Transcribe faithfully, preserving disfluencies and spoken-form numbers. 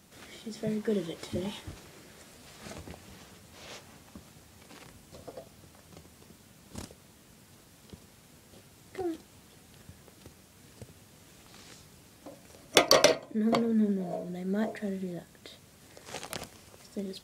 She's very good at it today. Come on. No, no, no, no, they might try to do that. So they just